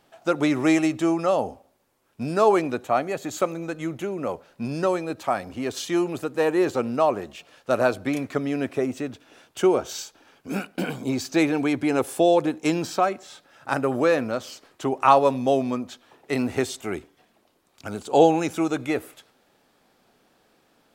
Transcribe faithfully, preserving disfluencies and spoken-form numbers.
that we really do know. Knowing the time, yes, it's something that you do know. Knowing the time, he assumes that there is a knowledge that has been communicated to us. He's stating we've been afforded insights and awareness to our moment in history. And it's only through the gift